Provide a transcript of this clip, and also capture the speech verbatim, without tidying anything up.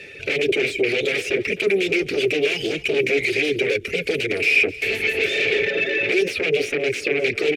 Indication aujourd'hui, c'est plutôt lumineux pour demain, retour de gris de la pluie pour dimanche. Et le soir de Saint-Maximin, l'école